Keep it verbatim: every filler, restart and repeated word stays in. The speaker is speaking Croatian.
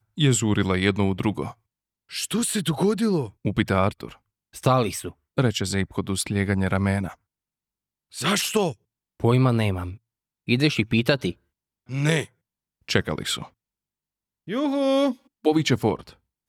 je žurila jedno u drugo. Što se dogodilo? Upita Artur. Stali su, reče Zeip kod uslijeganja ramena. Zašto? Pojma nemam. Ideš ih pitati? Ne. Čekali su. Juhu! Poviče Ford.